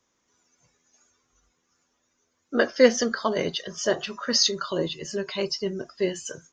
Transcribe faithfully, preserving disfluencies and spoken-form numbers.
McPherson College and Central Christian College is located in McPherson.